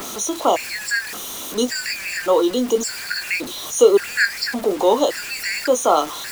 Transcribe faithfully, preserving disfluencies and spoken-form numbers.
sức khỏe, bí nội đinh tiến sự củng cố hệ cơ sở